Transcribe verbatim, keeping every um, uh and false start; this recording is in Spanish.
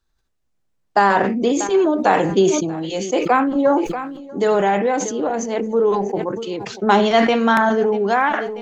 Tardísimo, tardísimo. Y ese cambio de horario así va a ser brusco, porque imagínate madrugar